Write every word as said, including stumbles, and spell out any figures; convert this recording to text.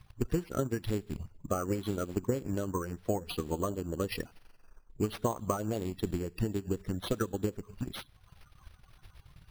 But this undertaking, by reason of the great number and force of the London militia, was thought by many to be attended with considerable difficulties.